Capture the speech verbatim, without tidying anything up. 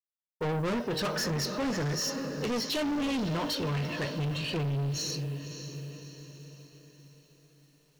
Although the toxin is poisonous, it is generally not life-threatening to humans.